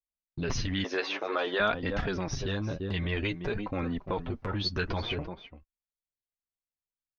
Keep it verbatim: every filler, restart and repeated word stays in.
La civilisation maya est très ancienne et mérite qu'on y porte plus d'attention.